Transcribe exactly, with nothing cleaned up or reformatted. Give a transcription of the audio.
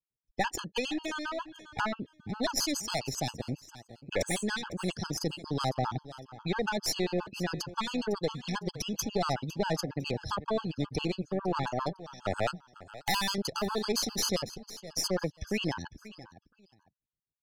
That's what Daniel, um, let's just say something. Yes. Right now, when it comes to the law, you're about to, you know, define your religion. You have the D T R. You guys are going to be a couple. You've been dating for a while. Uh-huh. And a relationship sort of prenup.